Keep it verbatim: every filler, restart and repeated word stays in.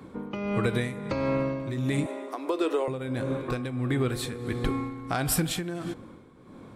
ഉടനെ ലില്ലി അമ്പത് ഡോളറിന് തൻ്റെ മുടി പറിച്ച് വിറ്റു. ആൻസൻഷിന്